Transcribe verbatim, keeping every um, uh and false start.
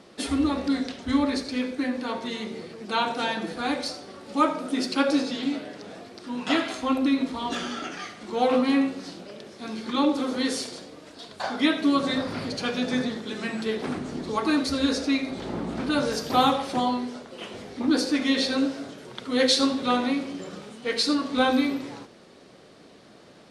should not be pure statement of the data and facts, but the strategy to get funding from government and philanthropists to get those strategies implemented. So what I am suggesting, let us start from investigation to action planning, action planning